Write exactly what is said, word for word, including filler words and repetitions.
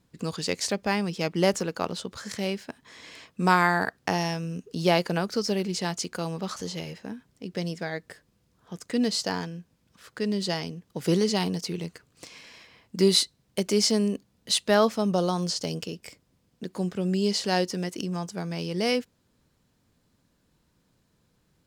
heb ik nog eens extra pijn, want jij hebt letterlijk alles opgegeven. Maar um, jij kan ook tot de realisatie komen, wacht eens even. Ik ben niet waar ik had kunnen staan, of kunnen zijn, of willen zijn natuurlijk. Dus het is een spel van balans, denk ik. De compromissen sluiten met iemand waarmee je leeft.